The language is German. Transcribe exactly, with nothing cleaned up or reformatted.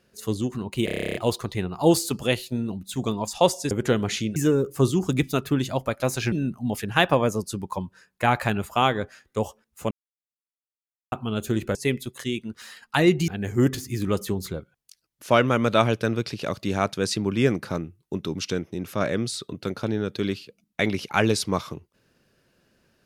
versuchen, okay, aus Containern auszubrechen, um Zugang aufs Hosting der virtuellen Maschinen. Diese Versuche gibt es natürlich auch bei klassischen, um auf den Hypervisor zu bekommen, gar keine Frage. Doch von hat man natürlich bei System zu kriegen, all die ein erhöhtes Isolationslevel. Vor allem, weil man da halt dann wirklich auch die Hardware simulieren kann, unter Umständen in V Ms, und dann kann ich natürlich eigentlich alles machen.